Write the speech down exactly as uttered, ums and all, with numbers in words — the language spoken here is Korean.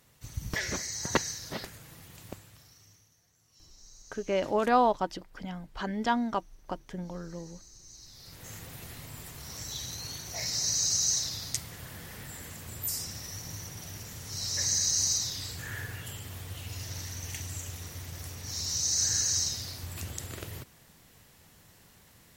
그게 어려워가지고 그냥 반장갑 같은 걸로.